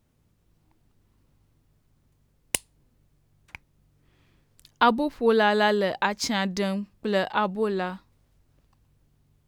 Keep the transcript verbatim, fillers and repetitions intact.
Aboƒola la le atsiã ɖem kple abo la.